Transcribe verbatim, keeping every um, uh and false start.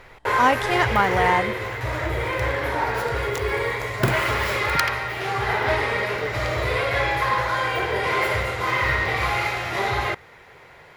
I can't, my lad.